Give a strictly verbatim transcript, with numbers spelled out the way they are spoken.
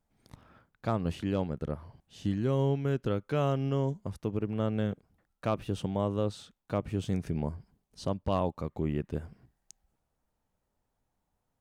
Κάνω χιλιόμετρα. Χιλιόμετρα κάνω. Αυτό πρέπει να είναι κάποιας ομάδας, κάποιο σύνθημα. Σαν ΠΑΟΚ ακούγεται.